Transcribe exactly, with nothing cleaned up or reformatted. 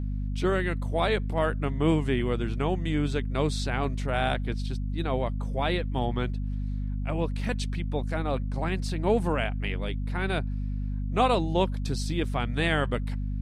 during a quiet part in a movie where there's no music, no soundtrack, it's just, you know, a quiet moment, I will catch people kind of glancing over at me, like kind of not a look to see if I'm there, but